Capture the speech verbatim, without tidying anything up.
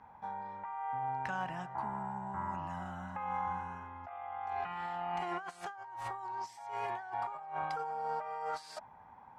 Caracola, te vas a Alfonsina con tus